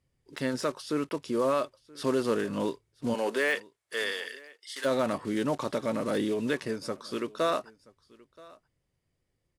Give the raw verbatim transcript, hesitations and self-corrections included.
検索するときは、それぞれのもので、えー、ひらがな冬のカタカナライオンで検索するか、